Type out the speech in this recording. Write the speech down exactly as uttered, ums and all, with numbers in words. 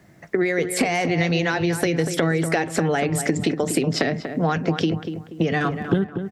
rear its head. And I mean, obviously the story's got some legs because people seem to want to keep, you know,